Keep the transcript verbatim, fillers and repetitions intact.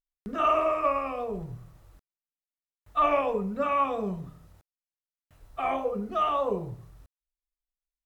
No! Oh no! Oh no!